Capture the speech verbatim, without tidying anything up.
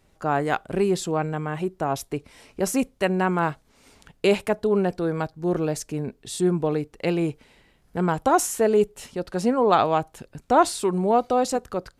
ja riisua nämä hitaasti. Ja sitten nämä ehkä tunnetuimmat burleskin symbolit, eli nämä tasselit, jotka sinulla ovat tassun muotoiset,